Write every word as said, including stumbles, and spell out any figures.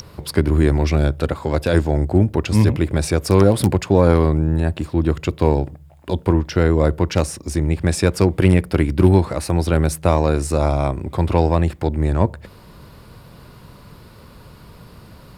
Európske druhy je možné teda chovať aj vonku počas mm-hmm. teplých mesiacov. Ja už som počul aj o nejakých ľuďoch, čo to odporúčajú aj počas zimných mesiacov pri niektorých druhoch a samozrejme stále za kontrolovaných podmienok.